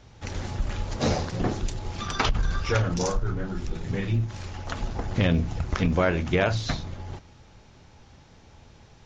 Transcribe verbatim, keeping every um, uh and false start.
Chairman Barker, members of the committee, and invited guests.